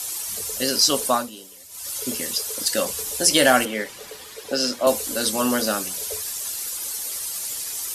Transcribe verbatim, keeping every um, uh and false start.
Is it so foggy in here? Who cares? Let's go. Let's get out of here. This is, oh, there's one more zombie.